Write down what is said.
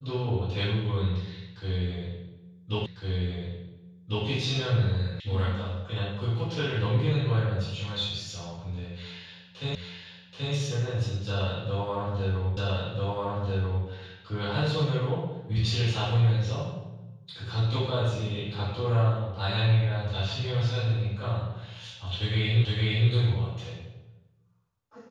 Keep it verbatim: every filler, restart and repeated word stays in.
도 대부분 그 높 그 높이 치면은 음. 뭐랄까 그냥 그 코트를 넘기는 거에만 집중할 수 있어. 근데 테니스는 진짜 너 말한 대로 진짜 너 말한 대로 그 한 손으로 위치를 잡으면서 그 각도까지 각도랑 방향이랑 다 신경을 써야 되니까 아 되게 힘 되게 힘든 것 같아.